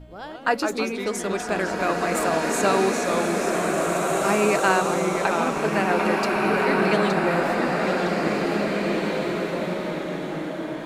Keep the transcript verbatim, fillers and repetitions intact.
What? I just I made just me feel so much better about myself. So, so, so I, um, I want to put that out there too. If you're dealing with